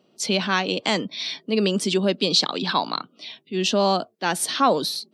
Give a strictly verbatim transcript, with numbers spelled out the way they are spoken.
C H A N 那个名词就会变小一号嘛。比如说 das Haus